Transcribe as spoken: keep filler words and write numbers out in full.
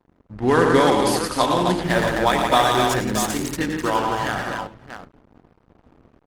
Boer goats commonly have white bodies and distinctive brown hair.